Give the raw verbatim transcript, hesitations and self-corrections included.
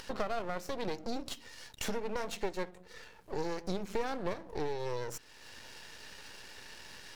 Bu karar verse bile ilk tribünden çıkacak e, infialle e,